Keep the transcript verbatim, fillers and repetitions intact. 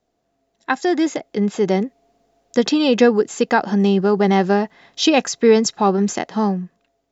After this incident, the teenager would seek out her neighbour whenever she experienced problems at home.